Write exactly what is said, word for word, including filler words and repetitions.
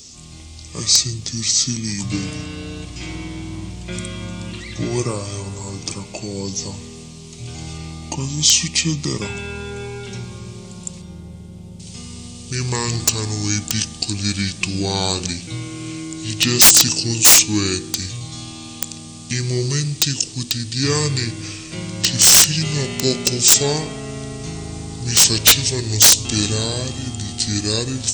È sentirsi liberi. Ora è un'altra cosa. Cosa succederà? Mi mancano i piccoli rituali, i gesti consueti, i momenti quotidiani che fino a poco fa mi facevano sperare di tirare il